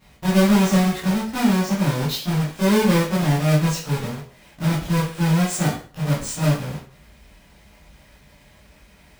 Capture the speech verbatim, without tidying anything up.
At a reason twenty-four years of age, he had fully weighed the matter of his freedom, and appeared firmly set against slavery.